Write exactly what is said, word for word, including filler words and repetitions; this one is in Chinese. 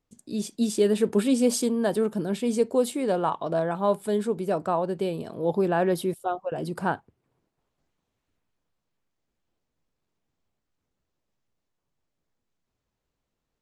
一一些的是不是一些新的，就是可能是一些过去的老的，然后分数比较高的电影，我会来来去翻回来去看。